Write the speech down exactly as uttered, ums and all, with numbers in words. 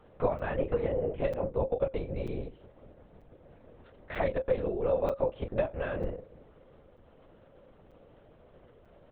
ก่อนหน้านี้ก็ยังแค่ทำตัวปกติดีใครจะไปรู้แล้วว่าเขาคิดแบบนั้น